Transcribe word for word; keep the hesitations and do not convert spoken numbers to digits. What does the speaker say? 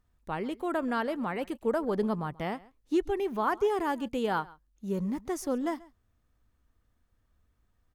பள்ளிக்கூடம்னாலே மழைக்கு கூட ஒதுங்க மாட்ட, இப்ப நீ வாத்தியார் ஆகிட்டியா? என்னத்த சொல்ல?